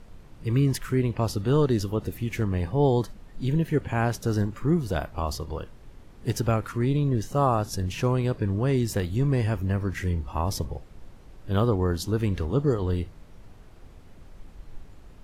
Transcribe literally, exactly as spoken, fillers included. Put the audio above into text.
It means creating possibilities of what the future may hold, even if your past doesn't prove that possibly. It's about creating new thoughts and showing up in ways that you may have never dreamed possible. In other words, living deliberately